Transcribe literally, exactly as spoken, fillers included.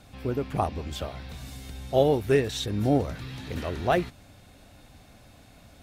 where the problems are. All this and more in the Light